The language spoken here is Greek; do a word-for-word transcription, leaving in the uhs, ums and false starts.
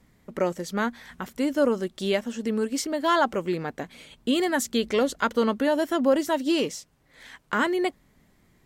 Πρόθεσμα, αυτή η δωροδοκία θα σου δημιουργήσει μεγάλα προβλήματα. Είναι ένας κύκλος από τον οποίο δεν θα μπορείς να βγεις. Αν είναι